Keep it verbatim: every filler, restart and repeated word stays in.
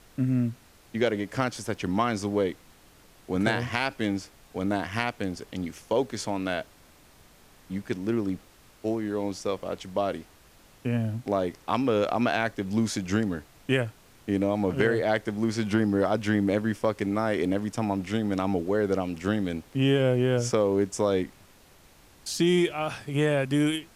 Mm-hmm. You got to get conscious that your mind's awake. When okay. that happens, when that happens and you focus on that, you could literally pull your own self out your body. Yeah. Like I'm a I'm an active lucid dreamer. Yeah. You know, I'm a very yeah. active lucid dreamer. I dream every fucking night, and every time I'm dreaming, I'm aware that I'm dreaming. Yeah, yeah. So it's like, see, uh, yeah, dude.